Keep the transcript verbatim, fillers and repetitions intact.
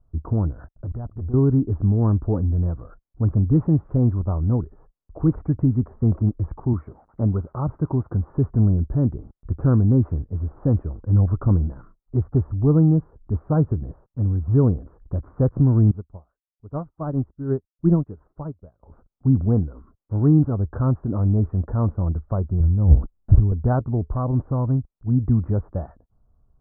Corner, adaptability is more important than ever. When conditions change without notice, quick strategic thinking is crucial, and with obstacles consistently impending, determination is essential in overcoming them. It's this willingness, decisiveness, and resilience that sets Marines apart. With our fighting spirit, we don't just fight battles, we win them. Marines are the constant our nation counts on to fight the unknown, and through adaptable problem solving, we do just that.